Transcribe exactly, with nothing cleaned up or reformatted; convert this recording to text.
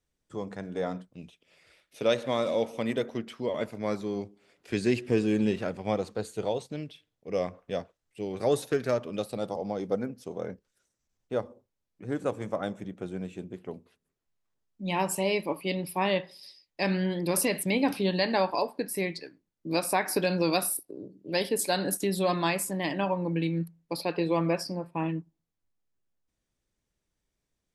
Kulturen kennenlernt und vielleicht mal auch von jeder Kultur einfach mal so für sich persönlich einfach mal das Beste rausnimmt oder ja, so rausfiltert und das dann einfach auch mal übernimmt, so, weil ja, hilft auf jeden Fall einem für die persönliche Entwicklung. Ja, safe, auf jeden Fall. Ähm, du hast ja jetzt mega viele Länder auch aufgezählt. Was sagst du denn so? Was, welches Land ist dir so am meisten in Erinnerung geblieben? Was hat dir so am besten gefallen?